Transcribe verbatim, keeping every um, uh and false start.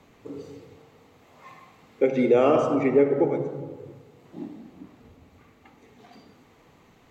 Každý nás může nějak obohatit.